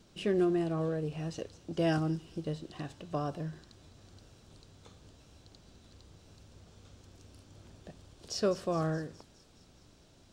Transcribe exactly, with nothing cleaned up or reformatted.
I'm sure Nomad already has it down. He doesn't have to bother. But so far,